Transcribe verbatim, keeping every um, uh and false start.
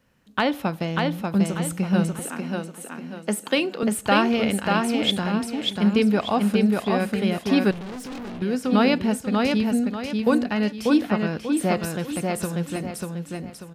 Alpha-Wellen, Alpha-Wellen unseres Gehirns. Unseres Gehirns. Es bringt uns es daher in einen Zustand, Zustand, in dem wir offen für kreative Lösungen, neue Perspektiven, neue Perspektiven und eine tiefere Selbstreflexion sind.